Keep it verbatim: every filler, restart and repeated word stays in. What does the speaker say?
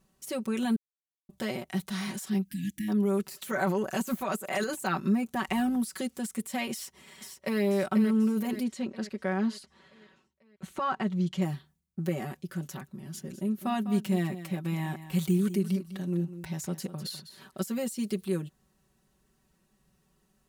Det er jo på et eller andet dag, at der er altså en goddamn road to travel, altså for os alle sammen, ikke? Der er jo nogle skridt, der skal tages, øh, og nogle nødvendige ting, der skal gøres, for at vi kan være i kontakt med os selv, ikke? For at vi kan, kan, være, kan leve det liv, der nu passer til os. Og så vil jeg sige, at det bliver jo